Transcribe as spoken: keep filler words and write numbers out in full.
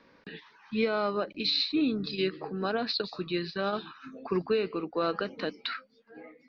yaba ishingiye ku maraso kugeza ku rwego rwa gatatu